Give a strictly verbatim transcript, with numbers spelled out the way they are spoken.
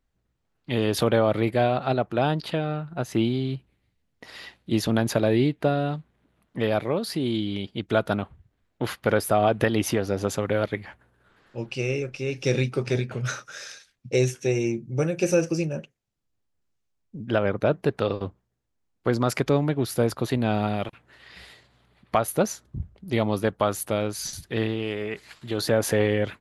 Eh, sobre barriga a la plancha, así. Hice una ensaladita, eh, arroz y, y plátano. Uf, pero estaba deliciosa esa sobre barriga. Ok, ok, qué rico, qué rico. Este, bueno, ¿y qué sabes cocinar? La verdad, de todo. Pues más que todo me gusta es cocinar pastas. Digamos de pastas, eh, yo sé hacer